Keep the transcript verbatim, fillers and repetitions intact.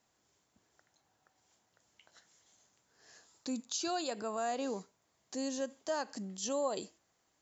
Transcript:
ты че я говорю ты же так джой